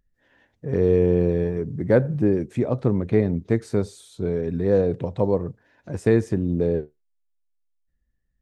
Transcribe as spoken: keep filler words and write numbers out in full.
آه، بجد في اكتر مكان تكساس، آه، اللي هي تعتبر اساس